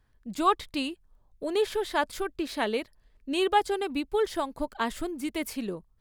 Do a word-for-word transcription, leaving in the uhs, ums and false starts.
জোটটি ঊনিশশো সাতষট্টি সালের নির্বাচনে বিপুল সংখ্যক আসন জিতেছিল।